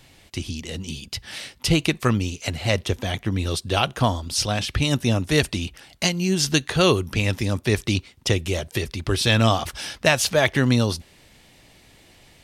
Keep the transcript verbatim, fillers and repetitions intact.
to heat and eat. Take it from me and head to factormeals.com slash Pantheon fifty and use the code Pantheon fifty to get fifty percent off. That's Factor Meals.